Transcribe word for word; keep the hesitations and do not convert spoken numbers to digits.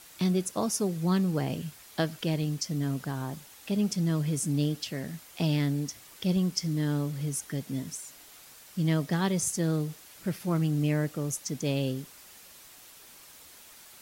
And it's also one way of getting to know God, getting to know His nature and getting to know His goodness. You know, God is still performing miracles today.